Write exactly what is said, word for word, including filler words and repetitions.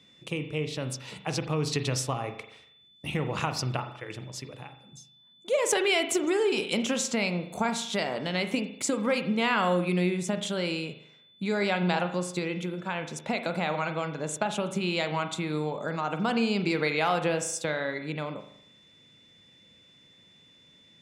patients as opposed to just like, here, we'll have some doctors and we'll see what happens? Yes, I mean, it's a really interesting question. And I think, so right now, you know, you essentially, you're a young medical student, you can kind of just pick, okay, I want to go into this specialty, I want to earn a lot of money and be a radiologist or, you know,